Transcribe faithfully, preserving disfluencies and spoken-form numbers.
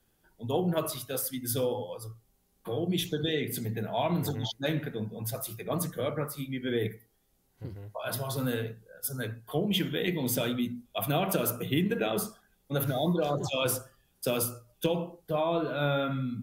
Und oben hat sich das wieder so also komisch bewegt, so mit den Armen so geschlenkert und, und es hat sich, der ganze Körper hat sich irgendwie bewegt. Mhm. Es war so eine, so eine komische Bewegung, es sah irgendwie, auf eine Art sah es behindert aus und auf eine andere Art sah es, sah es total, ähm,